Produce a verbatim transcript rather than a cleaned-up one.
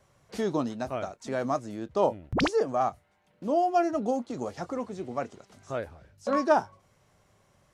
きゅうごになった違いをまず言うと、はい、以前はノーマルのごひゃくきゅうじゅうごはひゃくろくじゅうご馬力だったんです。はいはい、それが